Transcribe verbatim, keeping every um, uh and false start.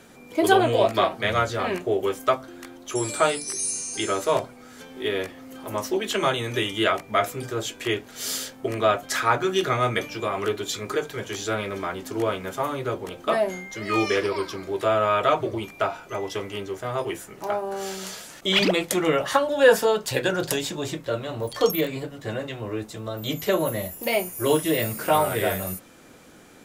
괜찮을 것 같아요. 막 맹하지 않고 음. 그래서 딱 좋은 타입이라서 예 아마 소비층 많이 있는데 이게 말씀드렸다시피 뭔가 자극이 강한 맥주가 아무래도 지금 크래프트 맥주 시장에는 많이 들어와 있는 상황이다 보니까 네. 좀 요 매력을 좀 못 알아보고 있다라고 저는 개인적으로 생각하고 있습니다. 어... 이 맥주를 한국에서 제대로 드시고 싶다면 뭐 펍 이야기 해도 되는지 모르겠지만 이태원에 네. 로즈 앤 크라운이라는 아, 예.